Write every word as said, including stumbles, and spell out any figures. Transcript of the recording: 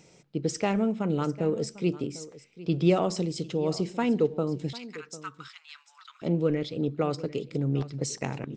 Die beskerming van landbou is krities. Die D A sal die situasie fyn dophou en verseker dat stappe geneem word om inwoners en die plaaslike ekonomie te beskerm.